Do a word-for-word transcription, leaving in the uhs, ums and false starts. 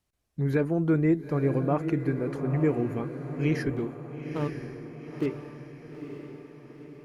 Nous avons donné dans les remarques de notre numéro vingt, riche d'eau, un p.